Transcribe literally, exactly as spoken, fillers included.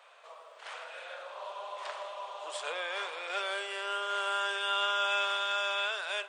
Hüseyin